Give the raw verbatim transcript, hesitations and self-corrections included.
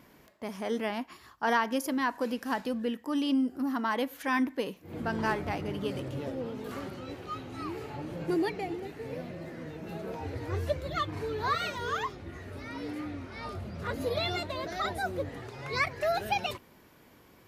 टहल रहे हैं। और आगे से मैं आपको दिखाती हूँ, बिल्कुल इन हमारे फ्रंट पे बंगाल टाइगर, ये देखिए।